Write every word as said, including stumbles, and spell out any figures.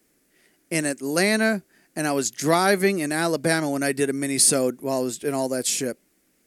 in Atlanta, and I was driving in Alabama when I did a mini-sode while I was in all that shit.